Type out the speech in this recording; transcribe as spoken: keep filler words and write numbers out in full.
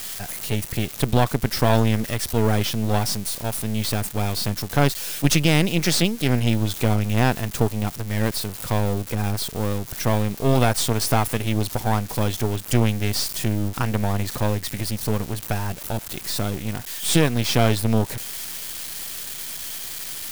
uh, Keith Pitt to block a petroleum exploration licence off the New South Wales Central Coast, which again, interesting, given he was going out and talking up the merits of coal, gas, oil, petroleum, all that sort of stuff, that he was behind closed doors doing this to undermine his colleagues because he thought it was bad optics. So, you know, certainly shows the more...